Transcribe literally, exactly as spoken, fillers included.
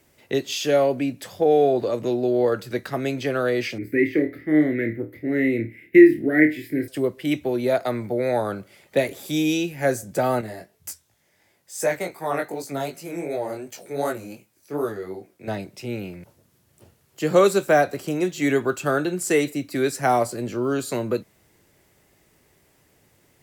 It shall be told of the Lord to the coming generations. They shall come and proclaim his righteousness to a people yet unborn, that he has done it. Second Chronicles nineteen one, twenty through nineteen. Jehoshaphat, the king of Judah, returned in safety to his house in Jerusalem, but